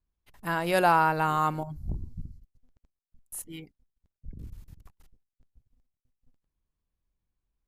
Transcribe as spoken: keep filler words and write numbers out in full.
Ah, io la, la amo. Sì.